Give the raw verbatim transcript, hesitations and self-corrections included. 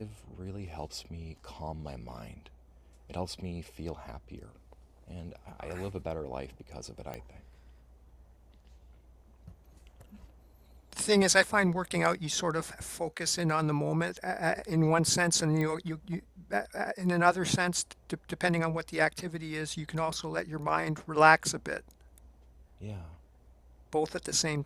It really helps me calm my mind. It helps me feel happier. And I live a better life because of it, I think. The thing is, I find working out, you sort of focus in on the moment uh, in one sense, and you, you, you uh, in another sense, d- depending on what the activity is, you can also let your mind relax a bit. Yeah. Both at the same